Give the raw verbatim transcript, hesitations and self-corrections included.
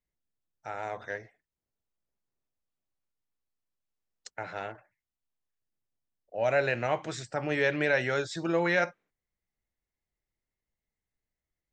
Ah, ok. Ajá. Órale, no, pues está muy bien. Mira, yo sí lo voy a